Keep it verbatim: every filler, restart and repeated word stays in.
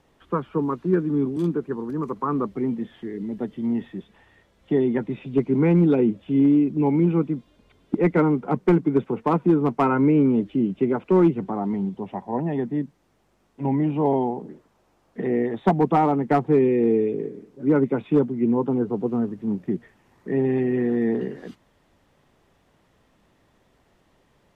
στα σωματεία δημιουργούν τέτοια προβλήματα πάντα πριν τις μετακινήσεις. Και για τη συγκεκριμένη λαϊκή νομίζω ότι έκαναν απέλπιδες προσπάθειες να παραμείνει εκεί. Και γι' αυτό είχε παραμείνει τόσα χρόνια, γιατί νομίζω ε, σαμποτάρανε κάθε διαδικασία που γινόταν για το πότε να επικοινωνηθεί. Ε,